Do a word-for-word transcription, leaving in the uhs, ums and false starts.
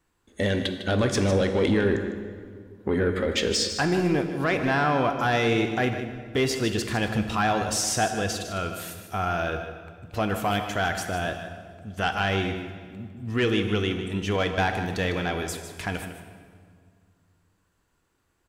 And I'd like to know like what your what your approach is. I mean, right now, I I basically just kind of compiled a set list of uh, Plunderphonic tracks that that I really, really enjoyed back in the day when I was kind of